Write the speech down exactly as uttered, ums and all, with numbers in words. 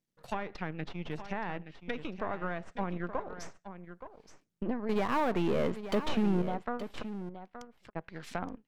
quiet time that you just had, you making just progress had, on, making your progress on your goals. The reality is that you never that you never pick up your phone.